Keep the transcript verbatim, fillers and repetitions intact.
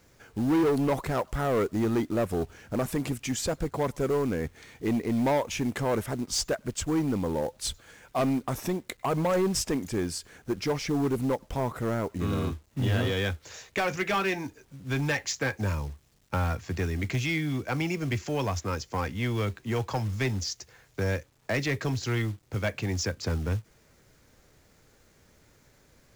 real knockout power at the elite level. And I think if Giuseppe Quarterone in, in March in Cardiff hadn't stepped between them a lot, um, I think uh, my instinct is that Joshua would have knocked Parker out, you mm. know. Yeah, yeah, yeah, yeah. Gareth, regarding the next step now uh, for Dillian, because you, I mean, even before last night's fight, you were, you're convinced that A J comes through Povetkin in September.